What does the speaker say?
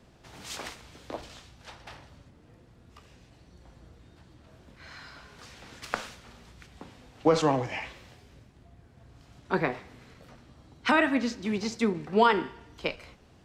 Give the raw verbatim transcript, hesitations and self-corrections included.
What's wrong with that? Okay. How about if we just, you just do one kick?